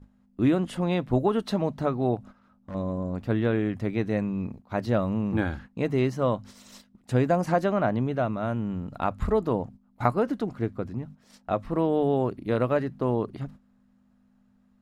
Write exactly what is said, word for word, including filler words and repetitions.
의원총회 보고조차 못하고 어, 결렬되게 된 과정에 네. 대해서 저희 당 사정은 아닙니다만 앞으로도 과거에도 좀 그랬거든요. 앞으로 여러 가지 또 협